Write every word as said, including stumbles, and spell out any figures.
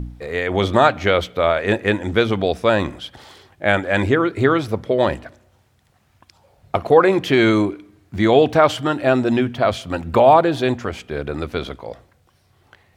It was not just uh, in, in invisible things. And, and here, here's the point. According to the Old Testament and the New Testament, God is interested in the physical.